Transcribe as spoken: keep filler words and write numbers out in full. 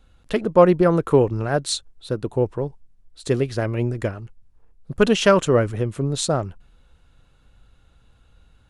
"Take the body beyond the cordon, lads," said the corporal, still examining the gun, "and put a shelter over him from the sun."